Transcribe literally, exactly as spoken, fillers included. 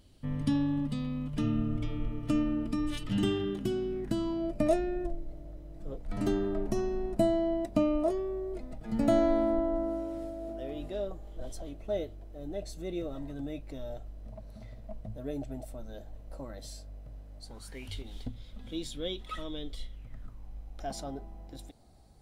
That's how you play it. Uh, next video I'm going to make uh, the arrangement for the chorus, so stay tuned. Please rate, comment, pass on this video.